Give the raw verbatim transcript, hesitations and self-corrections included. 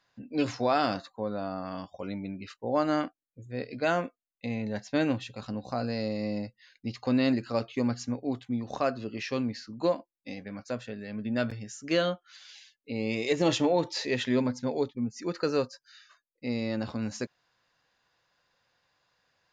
לרפואה, את כל החולים בנגיף קורונה, וגם לעצמנו, שככה נוכל להתכונן לקראת יום עצמאות מיוחד וראשון מסוגו, במצב של מדינה בהסגר. איזה משמעות יש ליום עצמאות במציאות כזאת? אנחנו ננסה